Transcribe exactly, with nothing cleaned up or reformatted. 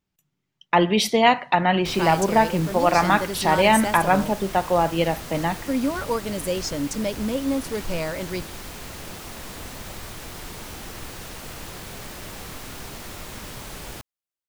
Albisteak, analisi laburrak, infogramak, sarean arrantzatutako adierazpenak.